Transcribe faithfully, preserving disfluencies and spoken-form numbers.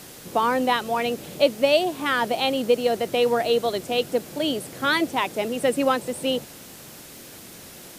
barn that morning. If they have any video that they were able to take, to please contact him. He says he wants to see